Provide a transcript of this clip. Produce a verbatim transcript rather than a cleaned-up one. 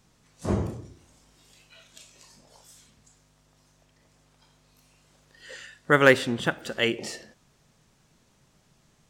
Revelation chapter eight.